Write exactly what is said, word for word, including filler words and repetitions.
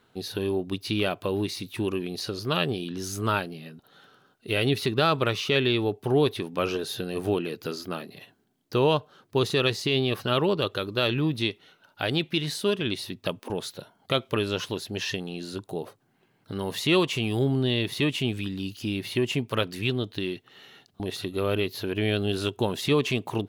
из своего бытия повысить уровень сознания или знания, и они всегда обращали его против божественной воли, это знание, то после рассеяния народа, когда люди, они перессорились ведь там просто, как произошло смешение языков, но все очень умные, все очень великие, все очень продвинутые, если говорить современным языком, все очень крутые,